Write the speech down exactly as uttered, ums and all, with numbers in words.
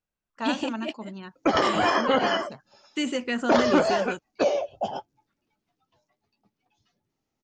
Cada semana comía. Una delicia. Sí, sí, es que son deliciosos.